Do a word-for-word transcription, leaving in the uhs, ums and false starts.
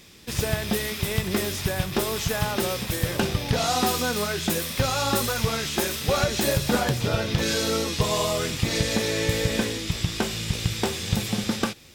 Descending in his temple shall appear. Come and worship, come and worship, worship Christ the newborn King.